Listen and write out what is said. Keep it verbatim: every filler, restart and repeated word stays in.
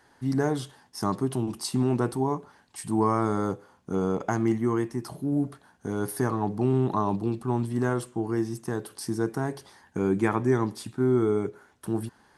village, c'est un peu ton petit monde à toi. Tu dois euh, euh, améliorer tes troupes, euh, faire un bon, un bon plan de village pour résister à toutes ces attaques, euh, garder un petit peu euh, ton village